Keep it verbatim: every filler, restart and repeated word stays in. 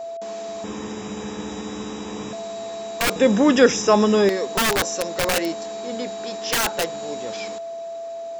А ты будешь со мной голосом говорить или печатать будешь?